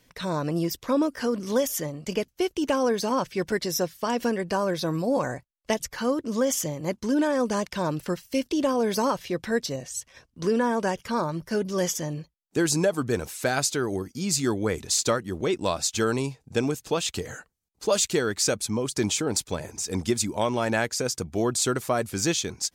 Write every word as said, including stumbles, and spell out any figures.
com and use promo code LISTEN to get fifty dollars off your purchase of five hundred dollars or more. That's code LISTEN at Blue Nile dot com for fifty dollars off your purchase. Blue Nile dot com, code LISTEN. There's never been a faster or easier way to start your weight loss journey than with PlushCare. PlushCare accepts most insurance plans and gives you online access to board-certified physicians